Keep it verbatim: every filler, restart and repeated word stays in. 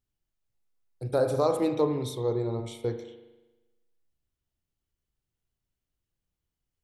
انت انت تعرف مين طب من الصغيرين؟ انا مش فاكر.